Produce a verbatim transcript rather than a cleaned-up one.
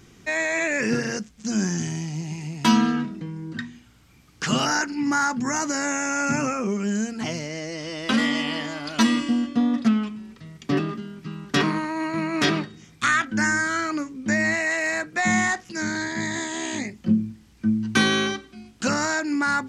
Thing cut my brother in half. Mm, I done a bad, bad thing. Cut my